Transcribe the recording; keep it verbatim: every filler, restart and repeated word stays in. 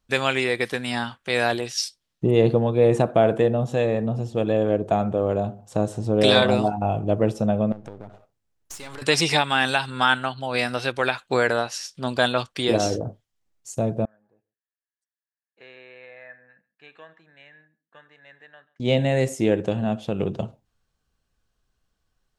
De me olvidé que tenía pedales. Sí, es como que esa parte no se, no se suele ver tanto, ¿verdad? O sea, se suele ver más Claro. la, la persona cuando toca. Siempre te fijas más en las manos moviéndose por las cuerdas, nunca en los pies. Claro, exactamente. Eh, ¿qué continente, continente no tiene desiertos en absoluto?